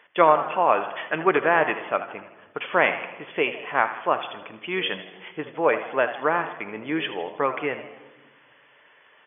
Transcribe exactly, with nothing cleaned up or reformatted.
John paused and would have added something, but Frank, his face half flushed in confusion, his voice less rasping than usual, broke in.